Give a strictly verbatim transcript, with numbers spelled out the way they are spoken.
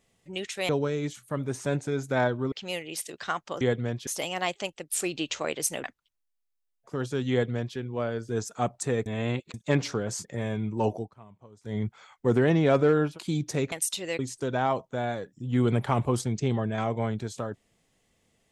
nutrient ways from the senses that really communities through composting. You had mentioned, and I think the Free Detroit is no. Clarissa, you had mentioned was this uptick in interest in local composting. Were there any other key takeaways that stood out that you and the composting team are now going to start?